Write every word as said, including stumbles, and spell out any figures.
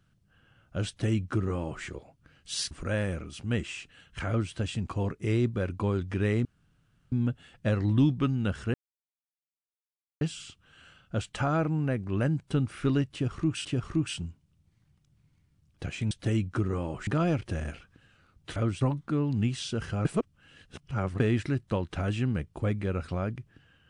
As te groshel, frères, mish, chaus tashin kor eb er goil greim, er luben na chris, as tarn eg lenten filletje chroesje chroesen. Tashin te grosh, gairt er, traus roggel nis a charf, taf beeslit dol tajim eg kweg er a chlag,